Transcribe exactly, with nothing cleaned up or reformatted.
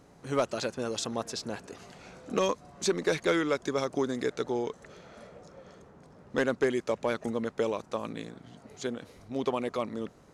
hyvät asiat, mitä tuossa matsissa nähtiin? No se, mikä ehkä yllätti vähän kuitenkin, että kun meidän pelitapa ja kuinka me pelataan, niin sen muutaman ekan minut